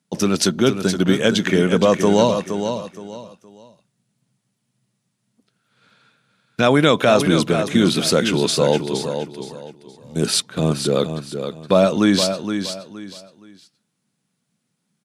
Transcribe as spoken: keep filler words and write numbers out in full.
then it's a good thing to be educated about the law. Now, we know Cosby has been accused of sexual assault or misconduct by at least